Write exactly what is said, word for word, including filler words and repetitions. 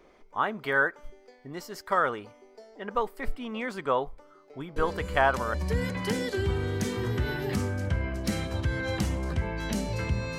I'm Garrett, and this is Carly, and about fifteen years ago, we built a catamaran.